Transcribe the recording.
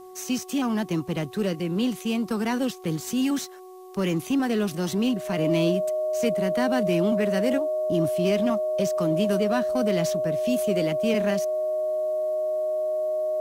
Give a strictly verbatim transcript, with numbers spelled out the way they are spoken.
Sistia a una temperatura de mil cien grados Celsius, por encima de los dos mil Fahrenheit, se trataba de un verdadero infierno, escondido debajo de la superficie de la Tierra.